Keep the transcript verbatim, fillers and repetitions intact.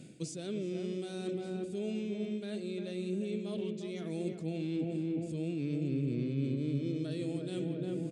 مسمى ثم إليه مرجعكم ثم ينبئكم